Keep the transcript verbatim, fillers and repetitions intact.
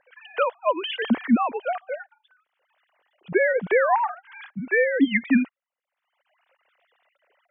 self-publishing novels out there. There, there are. There you can